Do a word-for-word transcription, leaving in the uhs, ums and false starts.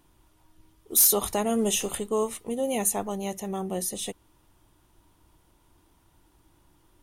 دوست دخترم به شوخی گفت میدونی عصبانیت من باعث شکستن